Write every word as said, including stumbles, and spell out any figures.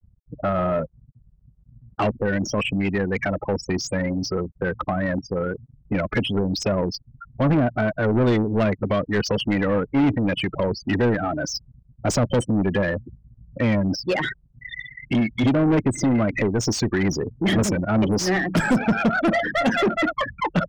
uh, out there in social media. They kind of post these things of their clients or, you know, pictures of themselves. One thing I, I really like about your social media or anything that you post, you're very honest. I saw a post from you today, and yeah. you, you don't make it seem like, hey, this is super easy. Listen, I'm just...